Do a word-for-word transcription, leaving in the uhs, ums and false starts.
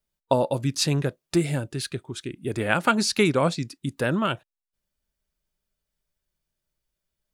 og, og vi tænker, det her, det skal kunne ske. Ja, det er faktisk sket også i, i Danmark.